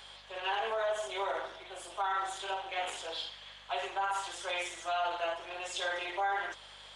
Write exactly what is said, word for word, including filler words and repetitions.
than anywhere else in Europe because the farmers stood up against it. I think that's disgrace as well, that the Minister of the Environment